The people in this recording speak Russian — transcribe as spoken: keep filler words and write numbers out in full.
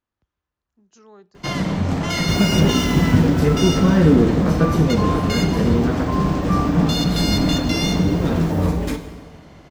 джой ты тупая.